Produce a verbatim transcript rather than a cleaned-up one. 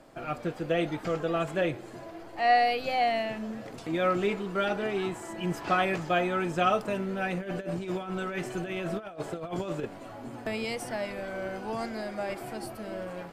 After today, before the last day? Uh, yeah. Your little brother is inspired by your result, and I heard that he won the race today as well. So how was it? Uh, yes, I uh, won uh, my first uh,